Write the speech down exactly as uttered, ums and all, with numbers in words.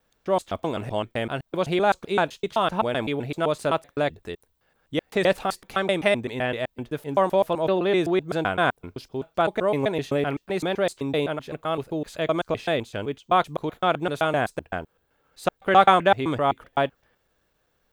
Trust upon him and he was he last edged it time when he was not elected. Yet his task came hand in hand and the inform for all is with an man who spoke wrong initially and his interest in the ancient with whose economical which Bach could not understand. Socrates found him cried.